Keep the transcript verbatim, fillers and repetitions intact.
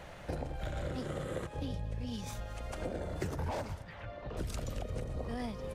Hey, hey, breathe. Good.